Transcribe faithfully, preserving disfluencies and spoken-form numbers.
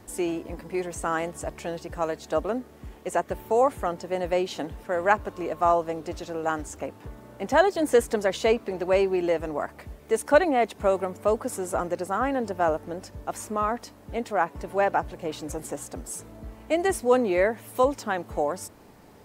C in Computer Science at Trinity College Dublin is at the forefront of innovation for a rapidly evolving digital landscape. Intelligent systems are shaping the way we live and work. This cutting-edge programme focuses on the design and development of smart, interactive web applications and systems. In this one-year, full-time course,